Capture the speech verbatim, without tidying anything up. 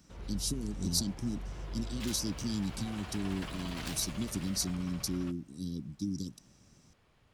I'm sure at some point, and obviously playing a character uh, of significance and wanting to uh, do that